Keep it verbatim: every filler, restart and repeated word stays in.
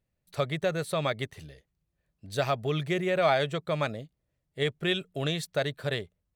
ସ୍ଥଗିତାଦେଶ ମାଗିଥିଲେ, ଯାହା ବୁଲଗେରିଆର ଆୟୋଜକମାନେ ଏପ୍ରିଲ ଊଣେଇଶ ତାରିଖରେ